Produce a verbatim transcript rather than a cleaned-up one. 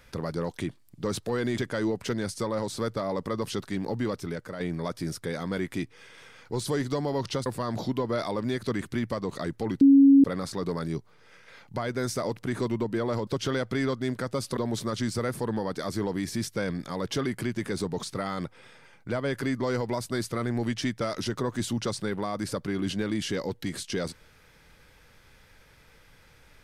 trvať roky. Do Spojených čakajú občania z celého sveta, ale predovšetkým obyvatelia krajín Latinskej Ameriky. Vo svojich domovoch často fám chudobe, ale v niektorých prípadoch aj politickým prenasledovaniu. Biden sa od príchodu do Bieleho to čelia prírodným katastrofám snaží zreformovať azylový systém, ale čelí kritike z oboch strán. Ľavé krídlo jeho vlastnej strany mu vyčíta, že kroky súčasnej vlády sa príliš nelíšia od tých z čias